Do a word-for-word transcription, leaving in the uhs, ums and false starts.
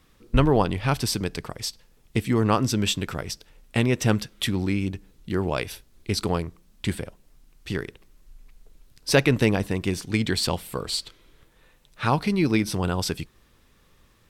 Number one, you have to submit to Christ. If you are not in submission to Christ, any attempt to lead your wife is going to fail, period. Second thing I think is lead yourself first. How can you lead someone else if you